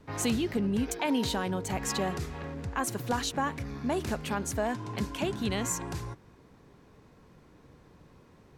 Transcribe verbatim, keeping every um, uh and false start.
so you can mute any shine or texture. As for flashback, makeup transfer, and cakiness,